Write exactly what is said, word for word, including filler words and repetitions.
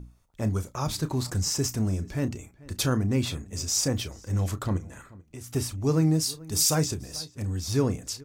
And with obstacles consistently impending, determination is essential in overcoming them. It's this willingness, decisiveness, and resilience